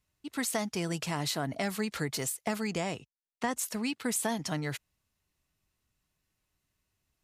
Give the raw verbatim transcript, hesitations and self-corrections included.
three percent daily cash on every purchase every day. That's three percent on your